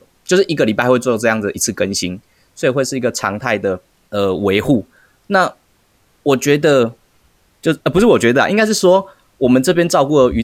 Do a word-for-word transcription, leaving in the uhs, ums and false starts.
就是一个礼拜会做这样的一次更新，所以会是一个常态的呃维护。那我觉得就呃不是我觉得啊，应该是说我们这边照顾的